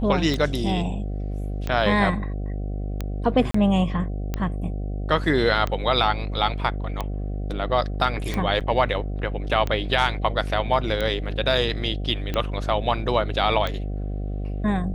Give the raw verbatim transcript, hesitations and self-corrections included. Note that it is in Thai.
โคถั่วลี่ก็ดีใช่ใช่อ่ครับาเอาไปทำยังไงคะผักเนี่ยก็คืออ่าผมก็ล้างล้างผักก่อนเนาะเสร็จแล้วก็ตั้งทิ้งไว้เพค่ะราะว่าเดี๋ยวเดี๋ยวผมจะเอาไปย่างพร้อมกับแซลมอนเลยมันจะได้มีกลิ่นมีรสของแซลมอนด้วยมันจะอร่อยอ่า